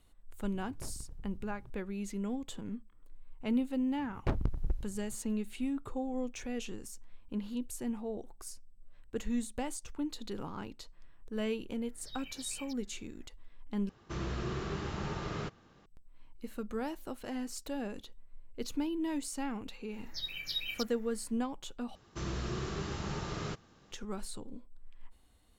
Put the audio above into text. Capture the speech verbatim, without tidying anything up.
for nuts and blackberries in autumn, and even now possessing a few coral treasures in heaps and hawks, but whose best winter delight lay in its utter solitude and if a breath of air stirred, it made no sound here, for there was not a to rustle,